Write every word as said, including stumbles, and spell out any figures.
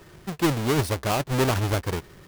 کے لیے زکوٰۃ میں لاحظہ کرے۔